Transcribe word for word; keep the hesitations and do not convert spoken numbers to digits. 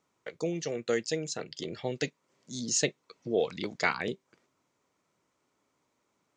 公眾對精神健康的意識和了解